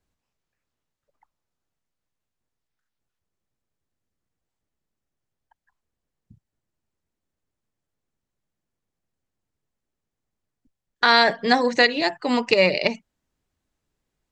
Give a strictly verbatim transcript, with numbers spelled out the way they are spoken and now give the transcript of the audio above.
Ah, nos gustaría como que